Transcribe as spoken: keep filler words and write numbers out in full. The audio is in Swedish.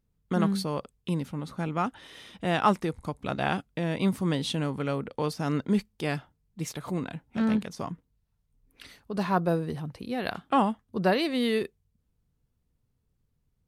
Men mm. också inifrån oss själva. Eh, alltid uppkopplade. Eh, information overload. Och sen mycket distraktioner. Helt mm. enkelt så. Och det här behöver vi hantera. Ja. Och där är vi ju